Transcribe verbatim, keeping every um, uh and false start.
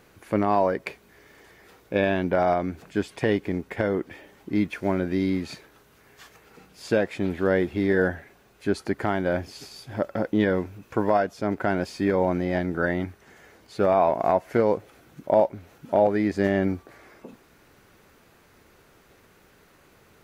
phenolic and um, just take and coat each one of these sections right here, just to kind of, you know, provide some kind of seal on the end grain. So I'll, I'll fill all, all these in.